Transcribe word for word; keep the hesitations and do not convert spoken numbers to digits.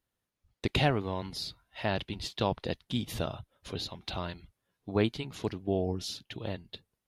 The caravans had been stopped at Geitha for some time, waiting for the wars to end.